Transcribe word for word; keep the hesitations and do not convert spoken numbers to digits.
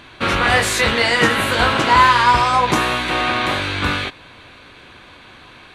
Impressionism now.